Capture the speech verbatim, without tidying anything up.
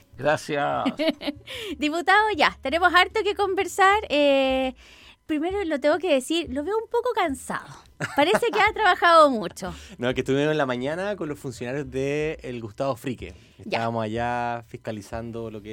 Gracias. Diputado, ya, tenemos harto que conversar. Eh, primero lo tengo que decir, lo veo un poco cansado. Parece que ha trabajado mucho. No, que estuvimos en la mañana con los funcionarios del Gustavo Frique. Estábamos ya allá fiscalizando lo que